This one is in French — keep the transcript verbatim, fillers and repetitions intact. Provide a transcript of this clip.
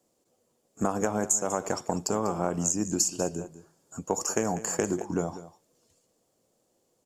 Margaret Sarah Carpenter a réalisé de Slade, un portrait en craie de couleur.